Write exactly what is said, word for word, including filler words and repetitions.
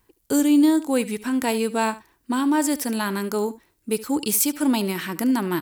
ओरैनो गय बिफां गायोबा मा मा जोथोन लानांगौ बेखौ एसे फोरमायनो हागोन नामा?